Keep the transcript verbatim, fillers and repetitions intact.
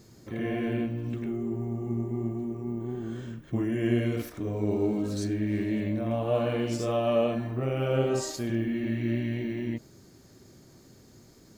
In doom, with closing eyes and resting,